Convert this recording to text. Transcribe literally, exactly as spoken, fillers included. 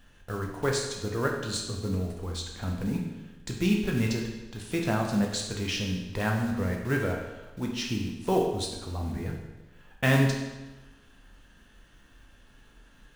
a request to the directors of the North West Company to be permitted to fit out an expedition down the Great River, which he thought was the Columbia, and